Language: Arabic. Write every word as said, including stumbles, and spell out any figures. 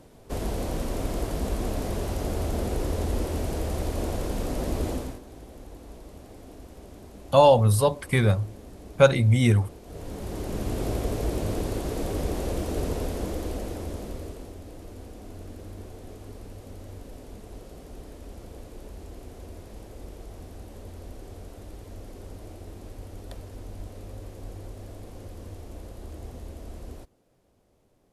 اه بالظبط كده، فرق كبير.